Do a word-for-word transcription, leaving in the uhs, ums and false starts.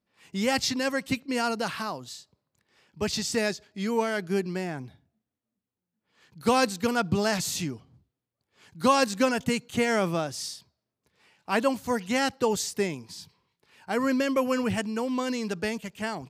Yet she never kicked me out of the house. But she says, you are a good man. God's going to bless you. God's going to take care of us. I don't forget those things. I remember when we had no money in the bank account.